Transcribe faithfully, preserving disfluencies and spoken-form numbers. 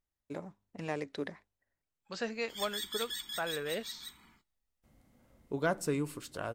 lo- en la lectura. Vos sabés que, bueno, yo creo tal vez. O gato saiu frustrado.